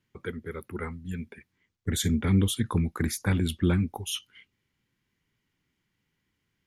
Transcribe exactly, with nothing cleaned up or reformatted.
a temperatura ambiente, presentándose como cristales blancos.